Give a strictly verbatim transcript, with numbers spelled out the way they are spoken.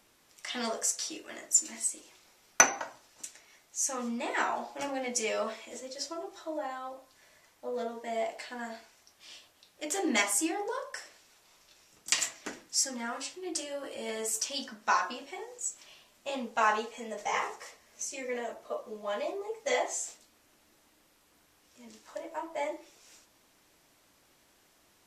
kind of looks cute when it's messy. So now, what I'm going to do is I just want to pull out a little bit, kind of, it's a messier look. So now what you're going to do is take bobby pins and bobby pin the back. So you're going to put one in like this and put it up in.